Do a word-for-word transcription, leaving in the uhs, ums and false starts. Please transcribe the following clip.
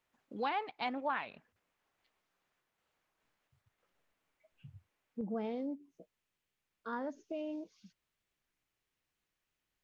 When and why? Went asking